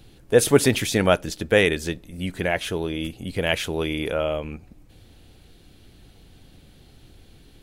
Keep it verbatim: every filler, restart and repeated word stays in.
that's what's interesting about this debate is that you can actually you can actually um,